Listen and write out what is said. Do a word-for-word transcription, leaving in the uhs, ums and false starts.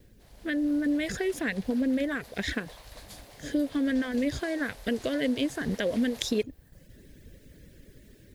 มัน มันไม่ค่อยฝัน เพราะมันไม่หลับอะค่ะ คือพอมันนอนไม่ค่อยหลับ มันก็เลยไม่ฝัน แต่ว่ามันคิด